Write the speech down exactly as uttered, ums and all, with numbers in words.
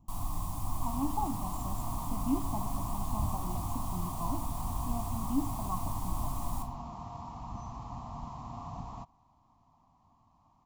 Financial investors reduce by the potential for electric vehicles, they have reduced a lot of people.